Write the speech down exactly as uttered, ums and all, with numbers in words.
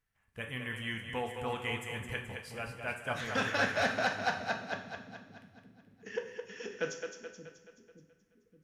that interviewed both Bill Gates and Pitbull. So that's that's definitely not that's, that's, that's, that's, that's,